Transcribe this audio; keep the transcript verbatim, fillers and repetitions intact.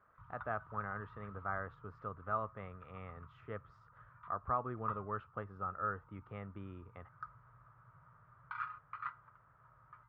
At that point, our understanding of the virus was still developing, and ships are probably one of the worst places on Earth you can be in.